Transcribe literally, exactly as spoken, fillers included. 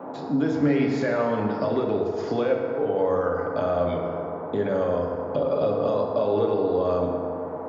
This may sound a little flip or, um, you know, a, a, a little